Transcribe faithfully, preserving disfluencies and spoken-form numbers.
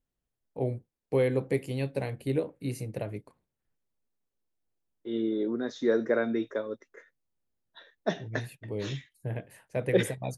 o un pueblo pequeño, tranquilo y sin tráfico. Eh, una ciudad grande y caótica. Uy, bueno, o sea, ¿te gusta más